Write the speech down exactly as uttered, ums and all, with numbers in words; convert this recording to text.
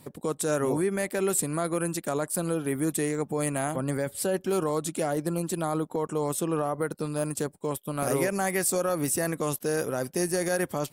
చెప్పుకొచ్చారు. Movie మేకర్లు cinema గురించి కలెక్షన్లు రివ్యూ చేయకపోయినా కొన్ని వెబ్సైట్లు రోజుకి ఐదు నుంచి నాలుగు కోట్ల వసూలు రాబెడుతుందని చెప్పుకొస్తున్నారు. టైగర్ నాగేశ్వరరావు విషయానికి వస్తే రవితేజ గారి ఫస్ట్